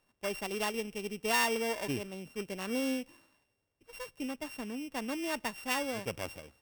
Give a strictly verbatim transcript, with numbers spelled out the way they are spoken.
puede salir alguien que grite algo o sí. que me insulten a mí. ¿Sabes que no pasa nunca? No me ha pasado. ¿No te ha pasado?